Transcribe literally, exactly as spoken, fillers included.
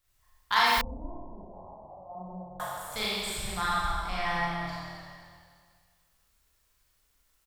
I things came up and